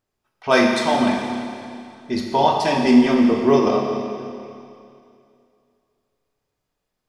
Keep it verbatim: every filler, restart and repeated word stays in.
played Tommy, his bartending younger brother,